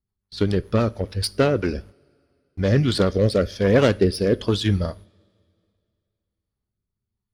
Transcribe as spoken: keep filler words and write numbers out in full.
Ce n'est pas contestable, mais nous avons affaire à des êtres humains.